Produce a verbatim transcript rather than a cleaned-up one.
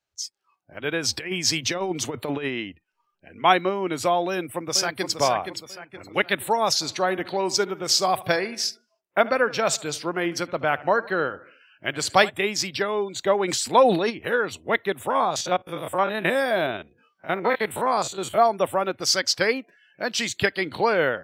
And it is Daisy Jones with the lead. And My Moon is all in from the second spot. And Wicked Frost is trying to close into the soft pace. And Better Justice remains at the back marker. And despite Daisy Jones going slowly, here's Wicked Frost up to the front in hand. And Wicked Frost has found the front at the sixteenth, and she's kicking clear.